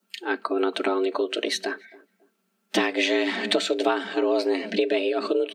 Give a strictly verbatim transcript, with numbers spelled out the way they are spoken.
ako naturálny kulturista. Takže to sú dva rôzne príbehy o chodnutí.